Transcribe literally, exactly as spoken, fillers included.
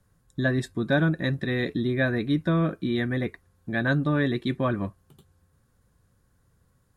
La disputaron entre Liga de Quito y Emelec, ganando el equipo albo.